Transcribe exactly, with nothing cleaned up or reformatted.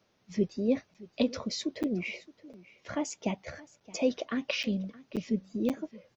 veut dire être soutenu. Phrase quatre. Take action veut dire